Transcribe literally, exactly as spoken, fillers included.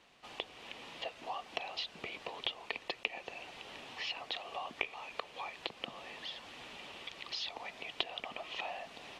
that one thousand people talking together sounds a lot like white noise. So when you turn on a fan,